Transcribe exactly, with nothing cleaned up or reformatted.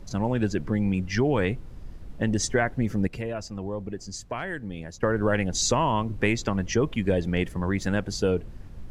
Not only does it bring me joy and distract me from the chaos in the world, but it's inspired me. I started writing a song based on a joke you guys made from a recent episode